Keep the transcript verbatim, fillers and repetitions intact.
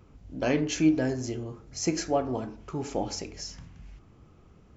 nine three nine Zero six one one two four six